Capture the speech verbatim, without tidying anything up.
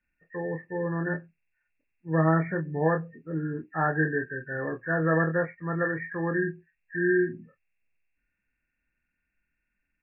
तो उसको उन्होंने वहां से बहुत आगे लेके गए और क्या जबरदस्त मतलब स्टोरी की